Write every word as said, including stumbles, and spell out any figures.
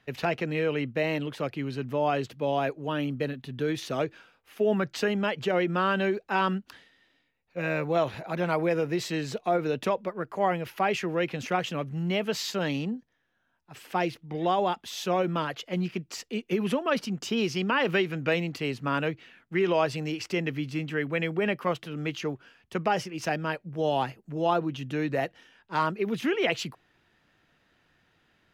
They've taken the early ban. Looks like he was advised by Wayne Bennett to do so. Former teammate Joey Manu, um, uh, well, I don't know whether this is over the top, but requiring a facial reconstruction. I've never seen a face blow up so much. And you could, he was almost in tears. He may have even been in tears, Manu, realising the extent of his injury when he went across to Mitchell to basically say, mate, why? Why would you do that? Um, it was really actually